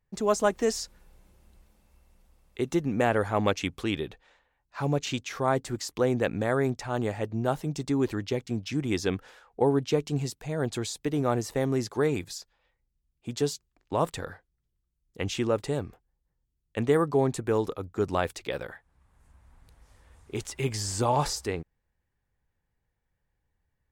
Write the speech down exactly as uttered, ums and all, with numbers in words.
to us like this?" It didn't matter how much he pleaded, how much he tried to explain that marrying Tanya had nothing to do with rejecting Judaism or rejecting his parents or spitting on his family's graves. He just loved her, and she loved him, and they were going to build a good life together. It's exhausting.